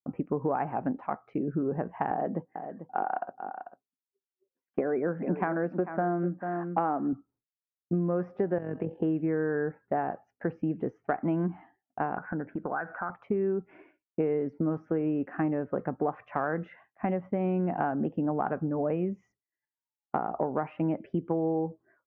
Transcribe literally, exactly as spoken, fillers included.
people who I haven't talked to who have had, had uh, uh, scarier encounters with them. Um, most of the behavior that's perceived as threatening uh, from the people I've talked to is mostly kind of like a bluff charge kind of thing, uh, making a lot of noise uh, or rushing at people,